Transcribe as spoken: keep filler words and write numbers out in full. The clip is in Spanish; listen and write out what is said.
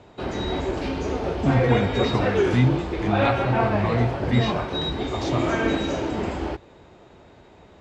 Un puente sobre el Rin enlaza con Neue Friesach a Saarbrücken.